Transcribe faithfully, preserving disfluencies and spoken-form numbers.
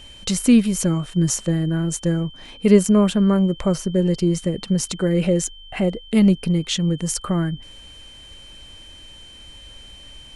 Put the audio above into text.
Deceive yourself, Miss Van Arsdale. It is not among the possibilities that Mister Grey has had any connection with this crime.